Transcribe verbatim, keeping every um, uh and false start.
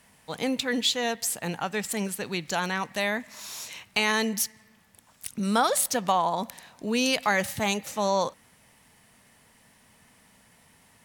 internships and other things that we've done out there. And most of all, we are thankful